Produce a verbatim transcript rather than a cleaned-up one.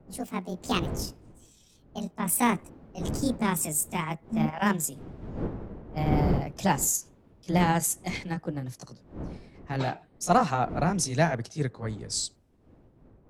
نشوفها ببيانيتش. الباسات الكي باسز تاعت رامزي آه كلاس كلاس احنا كنا نفتقده. هلا صراحة رامزي لاعب كتير كويس